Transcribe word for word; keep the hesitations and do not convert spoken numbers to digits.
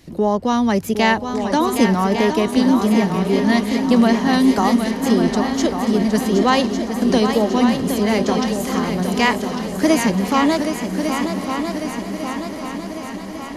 過關位置嘅，當時內地嘅邊檢人員呢，因為香港持續出現呢個示威，咁對過關人士呢係作出查問嘅，佢哋情況呢，佢哋情況呢，佢哋情況呢。